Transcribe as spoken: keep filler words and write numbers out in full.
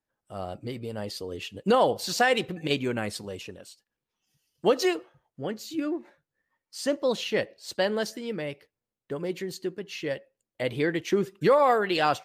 uh, made me an isolationist. No, society made you an isolationist. Once you, once you, simple shit, spend less than you make, don't major in stupid shit, adhere to truth, you're already ostrac-